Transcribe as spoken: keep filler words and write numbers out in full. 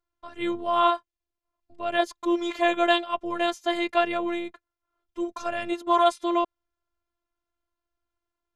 अरे वा, बऱ्याच कमी खेळगड्यांक आपोवणे आसता हे कार्यावळीक. तूं खऱ्यांनीच बरो आसतलो.